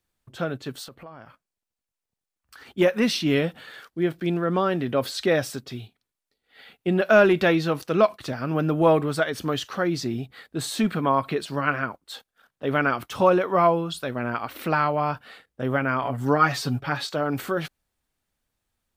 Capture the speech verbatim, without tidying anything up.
alternative supplier. Yet this year we have been reminded of scarcity. In the early days of the lockdown, when the world was at its most crazy, the supermarkets ran out. They ran out of toilet rolls, they ran out of flour, they ran out of rice and pasta, and for